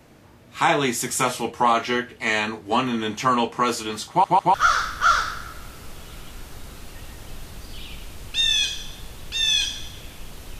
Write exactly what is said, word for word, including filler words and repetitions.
highly successful project and won an internal president's qual qual